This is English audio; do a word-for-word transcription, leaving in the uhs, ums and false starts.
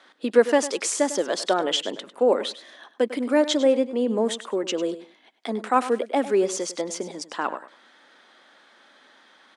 He professed excessive astonishment, of course, but congratulated me most cordially and proffered every assistance in his power.